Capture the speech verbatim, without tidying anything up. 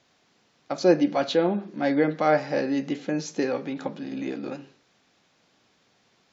After her departure, my grandpa had a different state of being completely alone.